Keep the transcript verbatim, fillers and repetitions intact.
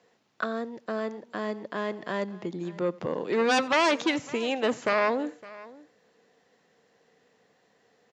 Un un un un unbelievable. You remember I keep singing the song?